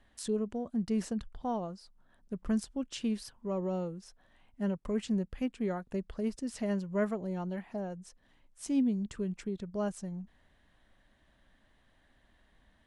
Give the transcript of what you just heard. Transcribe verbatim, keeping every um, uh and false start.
suitable and decent applause. The principal chiefs arose, and approaching the patriarch, they placed his hands reverently on their heads, seeming to entreat a blessing.